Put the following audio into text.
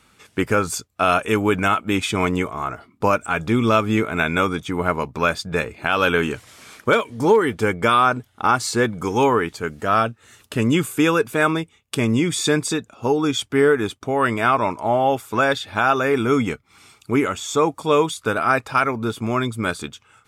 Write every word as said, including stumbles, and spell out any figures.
because uh, it would not be showing you honor. But I do love you, and I know that you will have a blessed day. Hallelujah. Well, glory to God. I said glory to God. Can you feel it, family? Can you sense it? Holy Spirit is pouring out on all flesh. Hallelujah. We are so close that I titled this morning's message,